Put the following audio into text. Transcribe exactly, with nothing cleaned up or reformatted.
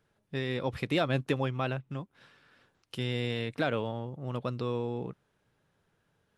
eh, objetivamente muy malas, ¿no? Que, claro, uno cuando